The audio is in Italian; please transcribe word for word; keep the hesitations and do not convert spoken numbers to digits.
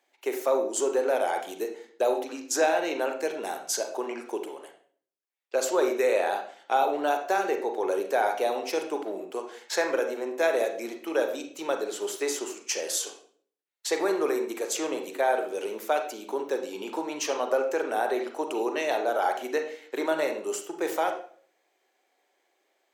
che fa uso dell'arachide da utilizzare in alternanza con il cotone. La sua idea ha una tale popolarità che a un certo punto sembra diventare addirittura vittima del suo stesso successo. Seguendo le indicazioni di Carver, infatti, i contadini cominciano ad alternare il cotone all'arachide, rimanendo stupefatti